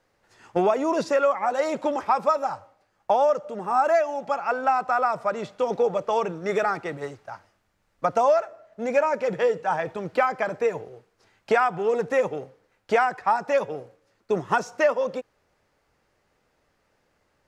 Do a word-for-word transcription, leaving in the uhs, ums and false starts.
वयुरसिलु अलैकुम हफ़ज़ा, और तुम्हारे ऊपर अल्लाह ताला फरिश्तों को बतौर निगरां के भेजता है, बतौर निगरां के भेजता है। तुम क्या करते हो, क्या बोलते हो, क्या खाते हो, तुम हंसते हो कि